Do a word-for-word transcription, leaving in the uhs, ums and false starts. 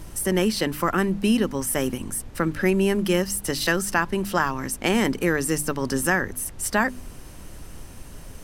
Destination for unbeatable savings. From premium gifts to show-stopping flowers and irresistible desserts. Start